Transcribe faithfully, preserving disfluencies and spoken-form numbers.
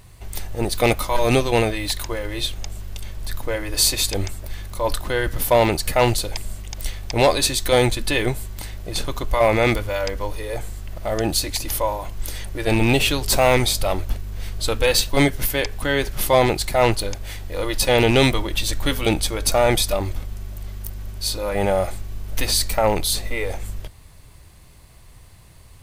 and it's going to call another one of these queries to query the system, called query performance counter. And what this is going to do is hook up our member variable here, our int sixty-four, with an initial timestamp. So basically when we query the performance counter, it'll return a number which is equivalent to a timestamp. So you know, this counts here.